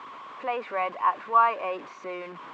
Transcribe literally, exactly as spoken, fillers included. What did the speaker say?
Place red at Y eight soon.